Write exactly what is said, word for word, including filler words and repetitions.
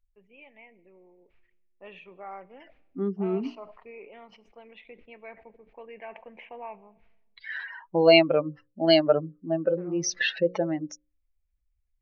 fazia, né? Do, a jogar. Ah, Uhum. só que eu não sei se lembras que eu tinha bem pouca qualidade quando falava. Lembro-me, lembro-me, lembro-me disso Pronto. perfeitamente.